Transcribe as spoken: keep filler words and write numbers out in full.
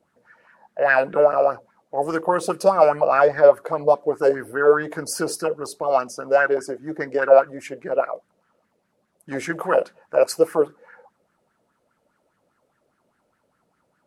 And uh, over the course of time, I have come up with a very consistent response, and that is, if you can get out, you should get out. You should quit. That's the first.